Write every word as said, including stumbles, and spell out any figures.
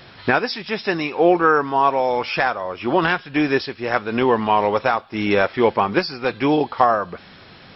Now this is just in the older model Shadows. You won't have to do this if you have the newer model without the uh, fuel pump. This is the dual carb.